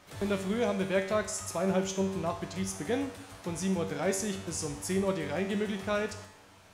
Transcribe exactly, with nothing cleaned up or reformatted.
In der Früh haben wir werktags zweieinhalb Stunden nach Betriebsbeginn von sieben Uhr dreißig bis um zehn Uhr die Reingemöglichkeit.